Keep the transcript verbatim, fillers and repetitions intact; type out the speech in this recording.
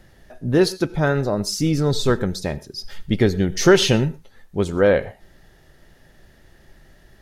This depends on seasonal circumstances because nutrition was rare.